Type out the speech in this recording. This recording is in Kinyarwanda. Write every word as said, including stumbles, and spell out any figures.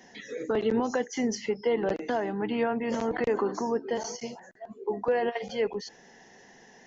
barimo Gatsinzi Fidèle watawe muri yombi n'urwego rw'ubutasi ubwo yari agiye gusura